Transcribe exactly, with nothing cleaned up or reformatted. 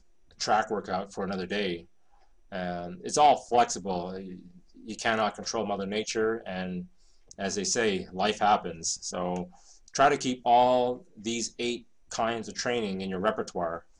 track workout for another day. Um, it's all flexible. You cannot control Mother Nature, and as they say, life happens. So try to keep all these eight kinds of training in your repertoire.